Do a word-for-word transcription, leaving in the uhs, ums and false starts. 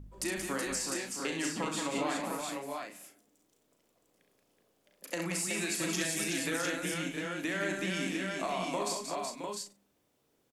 difference in your personal life. And we see this with Gen Z. They're the, they're the uh, most, most, most